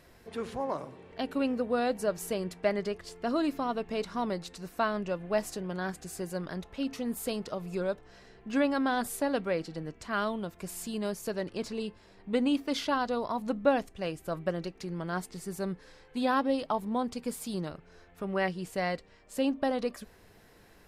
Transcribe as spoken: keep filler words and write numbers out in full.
to follow. Echoing the words of Saint Benedict, the Holy Father paid homage to the founder of Western monasticism and patron saint of Europe during a mass celebrated in the town of Cassino, southern Italy, beneath the shadow of the birthplace of Benedictine monasticism, the Abbey of Monte Cassino, from where he said, Saint Benedict's